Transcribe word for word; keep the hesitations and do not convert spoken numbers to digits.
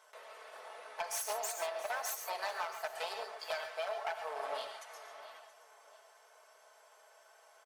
Els seus membres tenen el capell i el peu arrodonit.